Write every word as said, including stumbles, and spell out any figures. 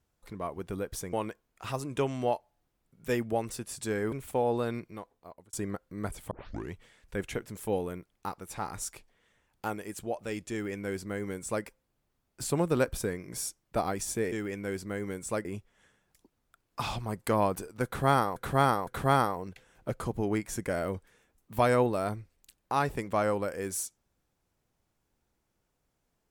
talking about with the lip sync one hasn't done what they wanted to do and fallen, not obviously me- metaphorically, they've tripped and fallen at the task, and it's what they do in those moments. Like, some of the lip syncs that I see do in those moments, like, oh my god, the crown, crown, crown, a couple of weeks ago, Viola, I think Viola is